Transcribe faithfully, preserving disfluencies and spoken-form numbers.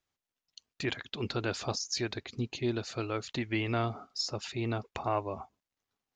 Direkt unter der Faszie der Kniekehle verläuft die Vena saphena-pava.